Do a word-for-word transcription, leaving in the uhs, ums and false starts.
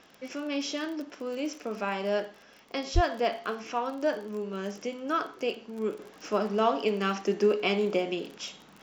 information the police provided ensured that unfounded rumours did not take root for long enough to do any damage